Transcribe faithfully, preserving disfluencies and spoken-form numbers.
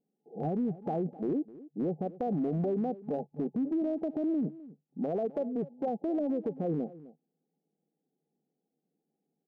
हरि साइटले यो सट्टा मुम्बईमा प्रस्तुति दिइरहेका छन् नि। मलाई त विश्वासै लागेको छैन।